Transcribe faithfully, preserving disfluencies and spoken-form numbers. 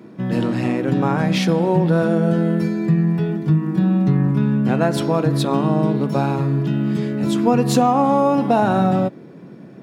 Little head on my shoulder. Now that's what it's all about. That's what it's all about.